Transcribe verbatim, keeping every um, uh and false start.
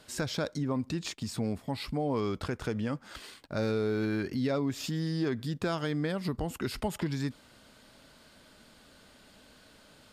Sasha Ivantic qui sont franchement euh, très très bien. Il euh, y a aussi Guitar Emerge, je pense que je pense que je les ai